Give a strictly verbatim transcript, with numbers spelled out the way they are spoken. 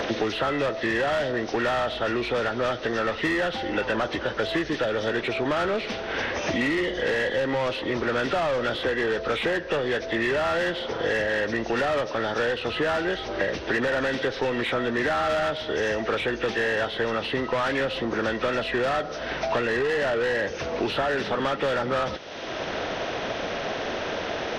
impulsando actividades vinculadas al uso de las nuevas tecnologías y la temática específica de los derechos humanos, y eh, hemos implementado una serie de proyectos y actividades eh, vinculados con las redes sociales. Eh, primeramente fue un millón de miradas, eh, un proyecto que hace unos cinco años se implementó en la ciudad con la idea de usar el formato de las nuevas